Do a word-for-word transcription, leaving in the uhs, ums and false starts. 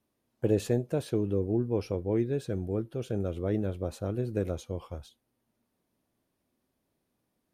Presenta pseudobulbos ovoides envueltos en las vainas basales de las hojas.